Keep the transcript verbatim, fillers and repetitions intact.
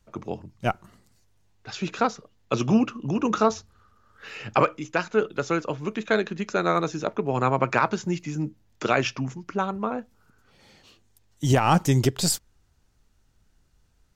abgebrochen. Ja. Das finde ich krass. Also gut, gut und krass. Aber ich dachte, das soll jetzt auch wirklich keine Kritik sein daran, dass sie es abgebrochen haben, aber gab es nicht diesen Drei-Stufen-Plan mal? Ja, den gibt es.